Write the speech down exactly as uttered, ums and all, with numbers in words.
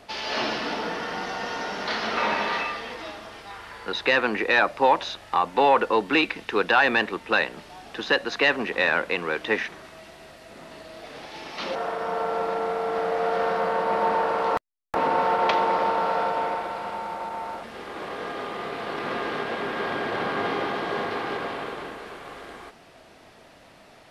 The scavenge air ports are bored oblique to a diametal plane to set the scavenge air in rotation.